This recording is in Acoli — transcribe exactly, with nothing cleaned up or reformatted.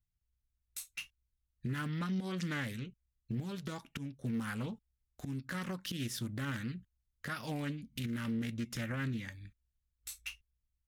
Nam ma mol Nile mol dok tung kumalo kun kato ki i Sudan ka ony i nam Mediterranean.